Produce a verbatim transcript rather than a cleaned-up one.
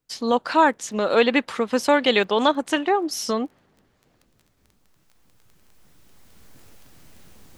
Lockhart mı? Öyle bir profesör geliyordu. Onu hatırlıyor musun?